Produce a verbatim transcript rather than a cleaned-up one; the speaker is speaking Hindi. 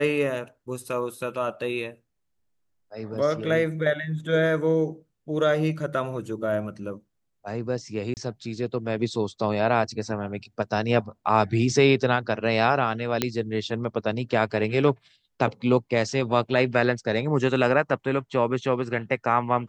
सही है यार, गुस्सा गुस्सा तो आता ही है। भाई बस वर्क यही। लाइफ बैलेंस जो है वो पूरा ही खत्म हो चुका है मतलब। भाई बस यही सब चीजें तो मैं भी सोचता हूँ यार आज के समय में, कि पता नहीं अब अभी से ही इतना कर रहे हैं यार, आने वाली जनरेशन में पता नहीं क्या करेंगे लोग। तब लोग कैसे वर्क लाइफ बैलेंस करेंगे? मुझे तो लग रहा है तब तो लोग चौबीस चौबीस घंटे काम वाम